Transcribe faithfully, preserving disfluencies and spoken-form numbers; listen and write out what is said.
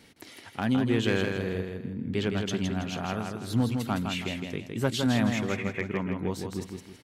Ani bierze, bierze naczynie na żar z modlitwami świętej. I zaczynają się właśnie te gromy głosy